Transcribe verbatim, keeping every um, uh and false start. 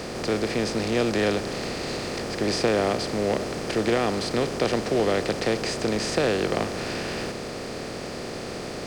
Det finns en hel del, ska vi säga, små programsnuttar som påverkar texten i sig, va?